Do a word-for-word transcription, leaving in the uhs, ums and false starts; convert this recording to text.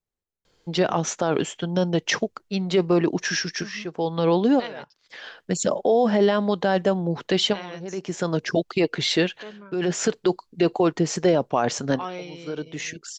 ince astar üstünden de çok ince böyle uçuş Hı uçuş hı. şifonlar oluyor ya. Evet. Mesela o Helen modelde muhteşem olur. Hele Evet. ki sana çok yakışır. Değil mi? Böyle sırt dok- dekoltesi de yaparsın. Hani omuzları Ay, düşük.